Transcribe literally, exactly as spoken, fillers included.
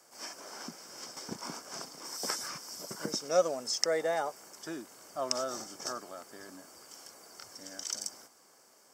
There's another one straight out. Two. Oh no, that one's a turtle out there, isn't it? Yeah, I think.